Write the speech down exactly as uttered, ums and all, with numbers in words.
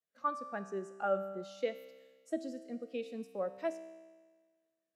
consequences of this shift, such as its implications for pest